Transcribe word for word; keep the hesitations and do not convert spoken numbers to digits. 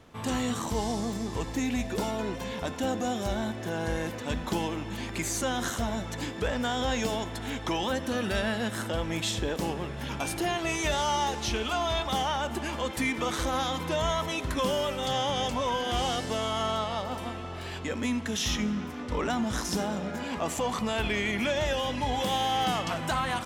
אתה יכול אותי לגאול, אתה בראת את הכל, כיסה אחת בין אריות קוראת אליך משאול. אז תן לי יד שלא אמעד, אותי בחרת מכל עמו אבא. ימים קשים, עולם אכזר, הפוך נא לי ליום מואר.